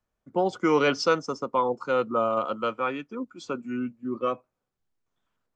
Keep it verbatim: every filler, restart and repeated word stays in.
Tu penses que Orelsan, ça s'apparenterait à de la, à de la variété ou plus à du, du rap?